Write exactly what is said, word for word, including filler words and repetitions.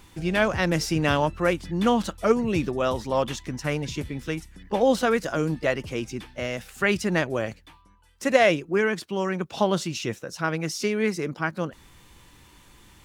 You know, M S C now operates not only the world's largest container shipping fleet, but also its own dedicated air freighter network. Today, we're exploring a policy shift that's having a serious impact on